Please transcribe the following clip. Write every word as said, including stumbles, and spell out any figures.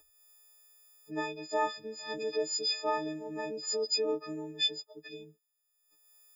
Meines Erachtens handelt es sich vor allem um ein sozioökonomisches Problem.